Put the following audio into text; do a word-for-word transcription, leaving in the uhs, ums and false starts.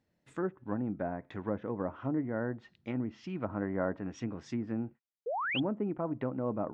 First running back to rush over one hundred yards and receive one hundred yards in a single season. And one thing you probably don't know about